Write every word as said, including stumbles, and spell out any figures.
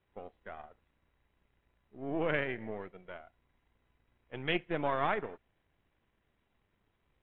false gods. Way more than that. And make them our idols.